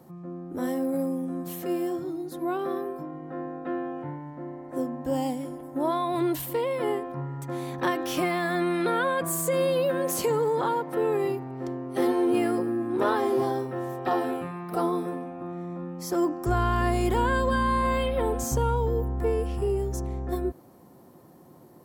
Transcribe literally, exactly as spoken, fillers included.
My room feels wrong. The bed won't fit. I cannot seem to operate, and you, my love, are gone. So glide away and so be healed.